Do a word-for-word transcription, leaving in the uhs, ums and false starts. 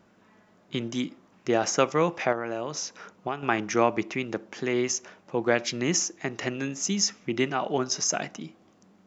indeed there are several parallels one might draw between the play's protagonist and tendencies within our own society